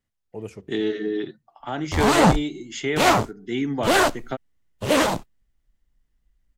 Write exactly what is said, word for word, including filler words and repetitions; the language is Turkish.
O da çok güzel. Ee, hani şöyle bir şey vardır, deyim var. İşte